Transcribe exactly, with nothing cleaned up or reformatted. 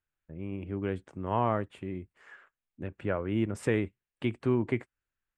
em Rio Grande do Norte, né, Piauí, não sei. O que que tu, o que que